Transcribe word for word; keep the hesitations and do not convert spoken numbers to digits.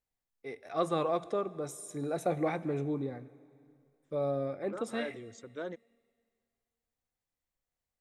إيه، اظهر اكتر، بس للاسف الواحد مشغول يعني. فانت لا صحيح. عادي صدقني.